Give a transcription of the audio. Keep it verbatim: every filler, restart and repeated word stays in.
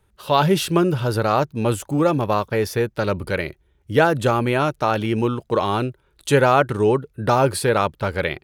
خواہشمند حضرات مذکورہ مواقع سے طلب کریں یا جامعہ تعلیم القرآن چراٹ روڈ ڈاگ سے رابطہ کریں۔